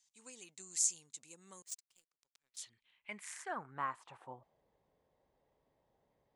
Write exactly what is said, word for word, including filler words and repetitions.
You really do seem to be a most capable person, and so masterful.